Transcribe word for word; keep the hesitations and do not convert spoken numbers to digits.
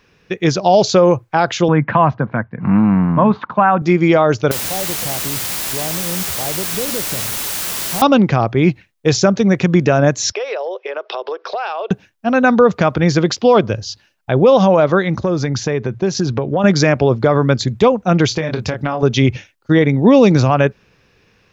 is also actually cost effective. Mm. Most cloud D V Rs that are private copies run in private data centers. Common copy is something that can be done at scale in a public cloud, and a number of companies have explored this. I will, however, in closing say that this is but one example of governments who don't understand a technology creating rulings on it